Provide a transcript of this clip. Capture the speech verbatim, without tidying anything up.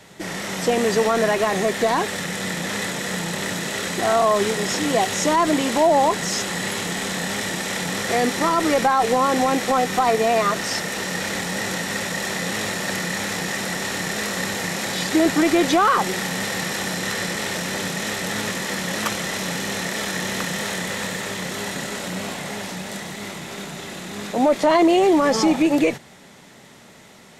Same as the one that I got hooked up. So you can see at seventy volts and probably about one, one point five amps. She's doing a pretty good job. One more time, Ian. Want to see if you can get